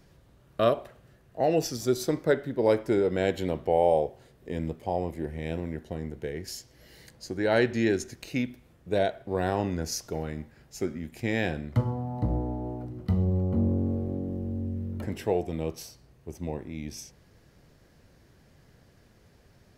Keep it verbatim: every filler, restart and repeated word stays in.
up, almost as if some people like to imagine a ball in the palm of your hand when you're playing the bass. So the idea is to keep that roundness going so that you can control the notes with more ease.